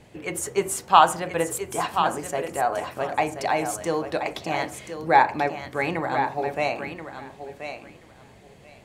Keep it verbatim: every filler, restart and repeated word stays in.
It's it's positive, but it's, it's definitely positive, psychedelic. It's definitely like I, psychedelic. I still like, do, I can't wrap my brain around the whole thing.